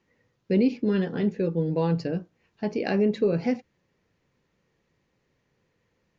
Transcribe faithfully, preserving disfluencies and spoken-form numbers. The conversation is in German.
Wenn ich meine Einführung plante, hat die Agentur heftig